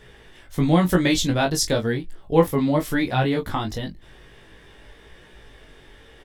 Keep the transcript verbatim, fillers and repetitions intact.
For more information about Discovery, or for more free audio content,